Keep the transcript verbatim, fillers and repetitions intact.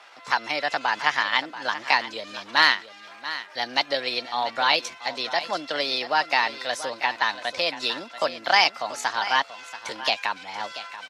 ทำให้รัฐบาลทหารหลังการเยือนเมียนมาและแมดเดลีน ออลไบรท์อดีตรัฐมนตรีว่าการกระทรวงการต่างประเทศหญิงคนแรกของสหรัฐถึงแก่กรรมแล้ว